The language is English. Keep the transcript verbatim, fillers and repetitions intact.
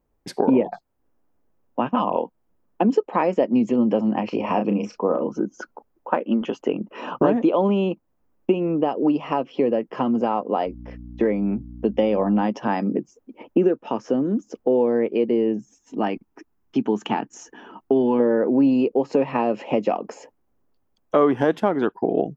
squirrels. Yeah. Wow. I'm surprised that New Zealand doesn't actually have any squirrels. It's quite interesting. Like right. the only thing that we have here that comes out like during the day or nighttime, it's either possums or it is like people's cats, or we also have hedgehogs. Oh, hedgehogs are cool.